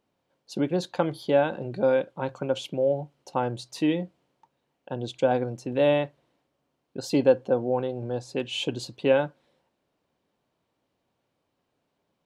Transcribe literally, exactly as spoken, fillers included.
So we can just come here and go icon of small times two and just drag it into there. You'll see that the warning message should disappear.